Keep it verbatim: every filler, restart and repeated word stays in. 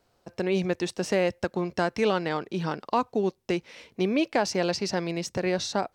herättänyt ihmetystä se, että kun tämä tilanne on ihan akuutti, niin mikä siellä sisäministeriössä